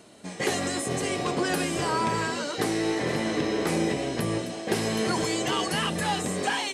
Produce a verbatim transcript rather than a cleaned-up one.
in this deep oblivion.